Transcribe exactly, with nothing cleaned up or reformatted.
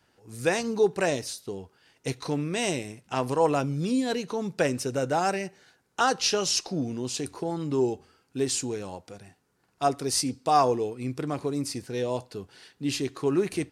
vengo presto e con me avrò la mia ricompensa da dare a ciascuno secondo le sue opere. Altresì Paolo in prima Corinzi tre otto dice: colui che